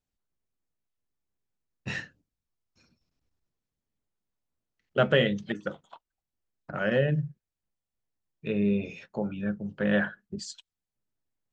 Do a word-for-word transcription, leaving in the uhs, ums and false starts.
La P, listo. A ver, eh, comida con P, listo.